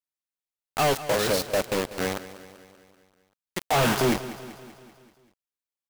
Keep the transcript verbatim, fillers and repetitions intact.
Of course, definitely agree. Um, dude,